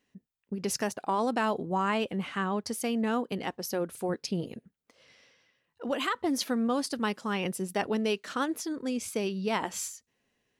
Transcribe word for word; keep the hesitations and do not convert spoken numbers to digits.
We discussed all about why and how to say no in episode fourteen. What happens for most of my clients is that when they constantly say yes,